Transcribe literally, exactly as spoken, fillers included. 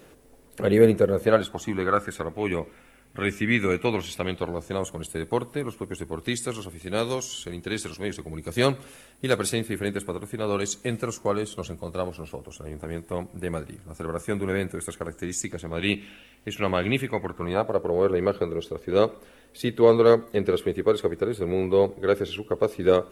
A nivel internacional es posible gracias al apoyo recibido de todos los estamentos relacionados con este deporte, los propios deportistas, los aficionados, el interés de los medios de comunicación y la presencia de diferentes patrocinadores, entre los cuales nos encontramos nosotros, el Ayuntamiento de Madrid. La celebración de un evento de estas características en Madrid es una magnífica oportunidad para promover la imagen de nuestra ciudad, situándola entre las principales capitales del mundo gracias a su capacidad